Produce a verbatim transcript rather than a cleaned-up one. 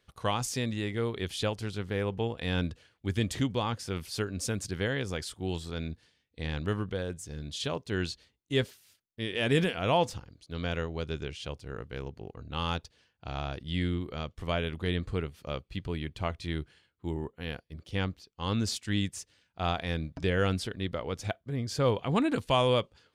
across San Diego if shelters are available, and within two blocks of certain sensitive areas like schools and, and riverbeds and shelters, if at, at all times, no matter whether there's shelter available or not. Uh, you uh, provided a great input of, of people you talked to who were uh, encamped on the streets uh, and their uncertainty about what's happening. So I wanted to follow up